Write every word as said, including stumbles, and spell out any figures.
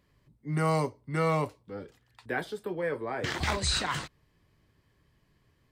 No, no. But that's just a way of life. I was shocked.